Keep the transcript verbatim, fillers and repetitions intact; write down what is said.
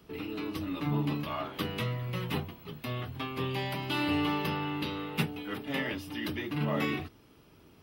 Needles in the boulevard. Her parents threw big parties.